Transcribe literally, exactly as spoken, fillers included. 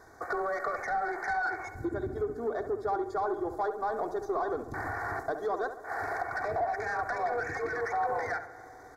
two Echo Charlie Charlie. Italy Kilo two Echo Charlie Charlie, you're five nine on Texel Island. Uh, qui en êtes?